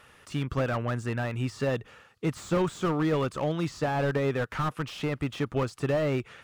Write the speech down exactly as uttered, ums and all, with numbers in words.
team played on Wednesday night, and he said, it's so surreal. It's only Saturday. Their conference championship was today.